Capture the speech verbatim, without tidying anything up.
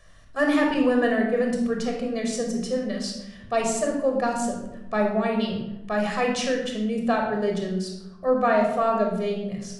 Unhappy women are given to protecting their sensitiveness by cynical gossip, by whining, by high church and New Thought religions, or by a fog of vagueness.